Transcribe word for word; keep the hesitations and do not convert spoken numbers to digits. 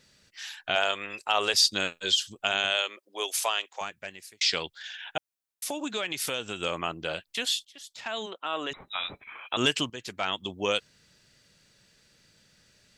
um, our listeners um, will find quite beneficial. Uh, before we go any further, though, Amanda, just just tell our listeners a little bit about the work.